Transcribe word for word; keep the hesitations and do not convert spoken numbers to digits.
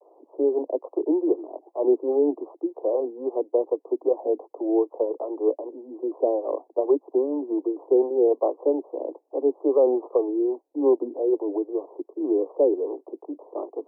She is an ex-Indian man, and if you mean to speak her, you had better put your head towards her under an easy sail, by which means you'll be so near by sunset that if she runs from you, you will be able with your superior sailing to keep sight of